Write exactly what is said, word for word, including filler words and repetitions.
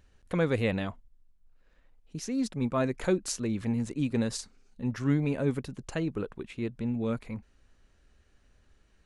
Come over here now." He seized me by the coat sleeve in his eagerness and drew me over to the table at which he had been working.